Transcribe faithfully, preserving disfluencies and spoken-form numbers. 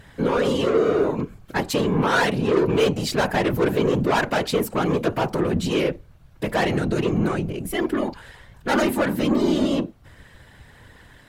Noi, acei mari medici la care vor veni doar pacienți cu o anumită patologie pe care ne-o dorim noi, de exemplu, la noi vor veni